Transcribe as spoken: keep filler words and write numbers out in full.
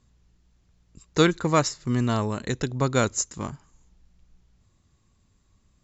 только вас вспоминала этак богатство